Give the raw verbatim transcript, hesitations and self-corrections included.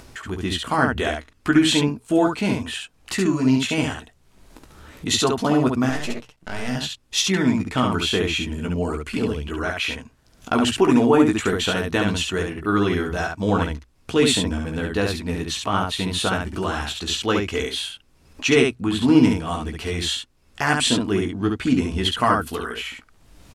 with his card deck, producing four kings, two in each hand. "You still playing with magic?" I asked, steering the conversation in a more appealing direction. I was putting away the tricks I had demonstrated earlier that morning, placing them in their designated spots inside the glass display case. Jake was leaning on the case, absently repeating his card flourish.